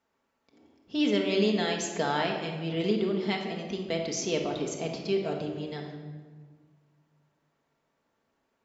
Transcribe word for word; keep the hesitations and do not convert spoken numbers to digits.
He is a really nice guy, and we really don't have anything bad to say about his attitude or demeanour.